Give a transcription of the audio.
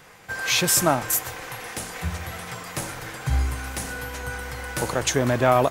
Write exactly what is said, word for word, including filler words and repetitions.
šestnáct. Pokračujeme dál.